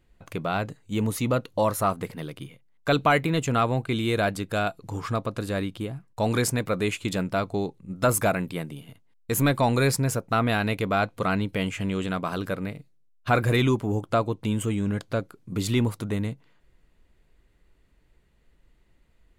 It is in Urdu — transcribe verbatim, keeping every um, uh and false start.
کے بعد یہ مصیبت اور صاف دکھنے لگی ہے۔ کل پارٹی نے چناووں کے لیے راجیہ کا گھوشنا پتر جاری کیا۔ کانگریس نے پردیش کی جنتا کو دس گارنٹیاں دی ہیں۔ اس میں کانگریس نے سत्ता میں آنے کے بعد پرانی پینشن یوجنا بحال کرنے، ہر گھریلو اپبھوکتا کو تین سو یونٹ تک بجلی مفت دینے،